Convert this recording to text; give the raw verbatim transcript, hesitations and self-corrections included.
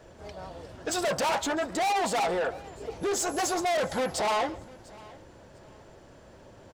This is the doctrine of devils out here. This is, this is not a good time.